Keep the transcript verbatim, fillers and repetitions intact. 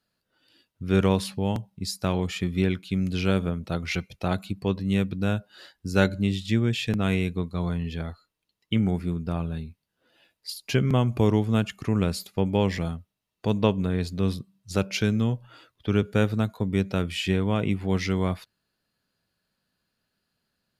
Wyrosło i stało się wielkim drzewem, tak że ptaki podniebne zagnieździły się na jego gałęziach. I mówił dalej: z czym mam porównać Królestwo Boże? Podobne jest do zaczynu, który pewna kobieta wzięła i włożyła w